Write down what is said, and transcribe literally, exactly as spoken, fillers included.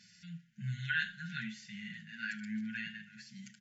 No, that, that's what you say, then like when we go there then we'll see.